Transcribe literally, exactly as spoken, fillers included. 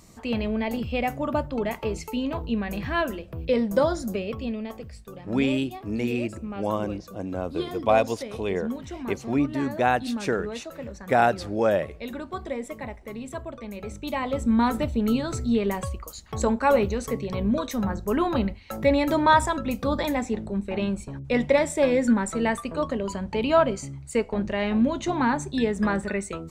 Tiene una ligera curvatura, es fino y manejable. El dos B tiene una textura media. We need one another. The Bible's clear. If we do God's church, God's way. El grupo tres se caracteriza por tener espirales más definidos y elásticos. Son cabellos que tienen mucho más volumen, teniendo más amplitud en la circunferencia. El tres C es más elástico que los anteriores, se contrae mucho más y es más reseco.